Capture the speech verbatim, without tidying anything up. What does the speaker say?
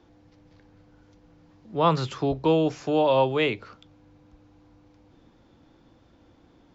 Want to go for a week?